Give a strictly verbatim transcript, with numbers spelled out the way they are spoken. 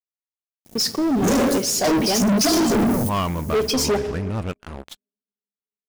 The school motto is Sapiens, which is like not an out.